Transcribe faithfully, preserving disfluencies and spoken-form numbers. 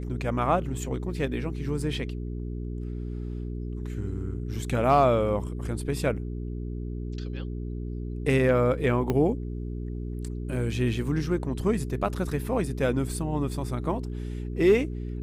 nos camarades, je me suis rendu compte qu'il y a des gens qui jouent aux échecs. Donc euh, jusqu'à là, euh, rien de spécial. Très bien. Et, euh, et en gros, euh, j'ai, j'ai voulu jouer contre eux, ils étaient pas très très forts, ils étaient à neuf cents, neuf cent cinquante, et